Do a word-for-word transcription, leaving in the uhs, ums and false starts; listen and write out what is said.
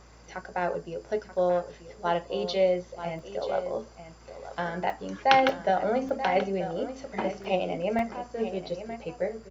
talk about would be applicable to a lot of ages and skill levels. Um, that being said, the only supplies you would need to participate in any of my classes would just be paper,